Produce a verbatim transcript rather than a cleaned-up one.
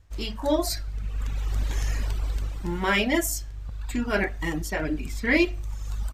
equals minus two hundred seventy-three